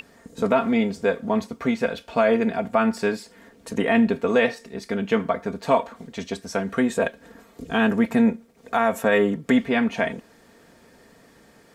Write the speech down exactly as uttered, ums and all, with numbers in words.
So that means that once the preset is played and it advances to the end of the list, it's going to jump back to the top, which is just the same preset. And we can have a B P M change.